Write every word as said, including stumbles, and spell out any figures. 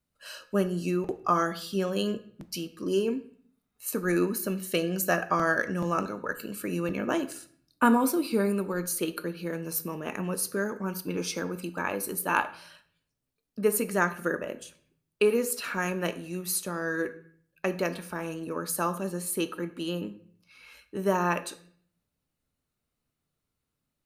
When you are healing deeply through some things that are no longer working for you in your life. I'm also hearing the word sacred here in this moment. And what Spirit wants me to share with you guys is that this exact verbiage, it is time that you start identifying yourself as a sacred being that